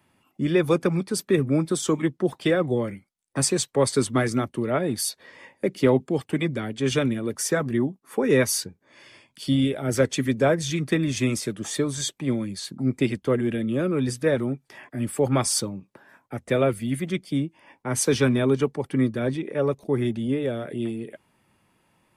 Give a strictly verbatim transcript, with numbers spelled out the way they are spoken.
e levanta muitas perguntas sobre por que agora. As respostas mais naturais é que a oportunidade, a janela que se abriu, foi essa, que as atividades de inteligência dos seus espiões em território iraniano, eles deram a informação a Tel Aviv de que essa janela de oportunidade ela correria e